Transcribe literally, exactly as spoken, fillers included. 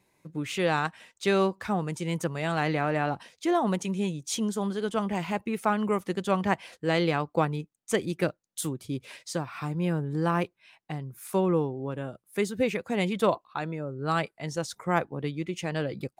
不是啊，就看我们今天怎么样来聊一聊了。就让我们今天以轻松的这个状态 ，Happy Fun Growth 这个状态来聊关于这一个主题。是、so, 还没有 like and follow 我的 Facebook page， 快点去做；还没有 like and subscribe 我的 YouTube channel 的，也